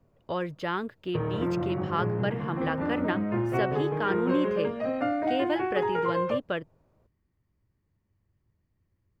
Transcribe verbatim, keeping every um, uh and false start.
और जांघ के बीच के भाग पर हमला करना सभी कानूनी थे, केवल प्रतिद्वंदी पर